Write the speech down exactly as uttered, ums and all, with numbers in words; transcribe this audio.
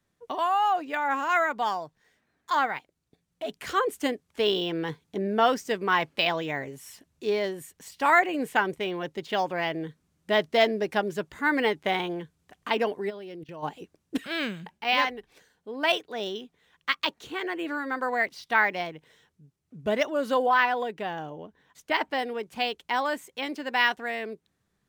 Oh, you're horrible. All right. A constant theme in most of my failures is starting something with the children that then becomes a permanent thing that I don't really enjoy. Mm, and yep. lately, I, I cannot even remember where it started, but it was a while ago. Stefan would take Ellis into the bathroom